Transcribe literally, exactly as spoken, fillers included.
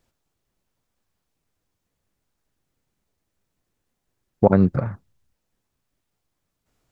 ¿Cuánta?